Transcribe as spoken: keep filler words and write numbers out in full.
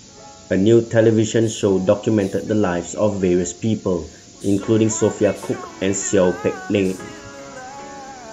A new television show documented the lives of various people, including Sophia Cook and Seow Baek Lee.